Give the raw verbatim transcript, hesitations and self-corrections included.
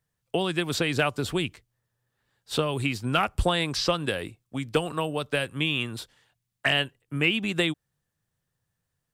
All he did was say he's out this week. So he's not playing Sunday. We don't know what that means. And maybe they